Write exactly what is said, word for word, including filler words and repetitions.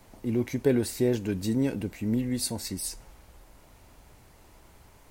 Il occupait le siège de Digne depuis mille huit cent six.